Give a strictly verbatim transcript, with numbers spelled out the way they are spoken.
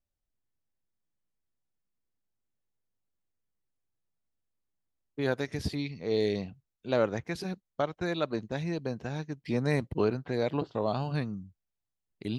Fíjate que sí, eh, la verdad es que esa es parte de las ventajas y desventajas que tiene poder entregar los trabajos en, en